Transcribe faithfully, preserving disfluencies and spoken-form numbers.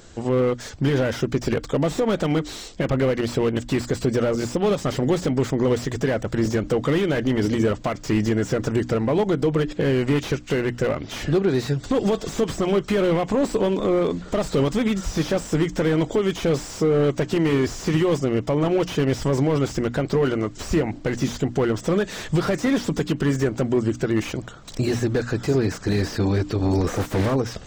в ближайшую пятилетку. Обо всем этом мы поговорим сегодня в Киевской студии «Радио Свобода» с нашим гостем, бывшим главой секретариата президента Украины, одним из лидеров партии «Единый центр» Виктором Балогой. Добрый э, вечер, Виктор Иванович. Добрый вечер. Ну вот, собственно, мой первый вопрос, он э, простой. Вот вы видите сейчас Виктора Януковича с э, такими серьезными полномочиями, с возможностями контроля над всем политическим полем страны. Вы хотели, чтобы таким президентом был Виктор Ющенко? Если бы я хотела, и, скорее всего, это было состоялось,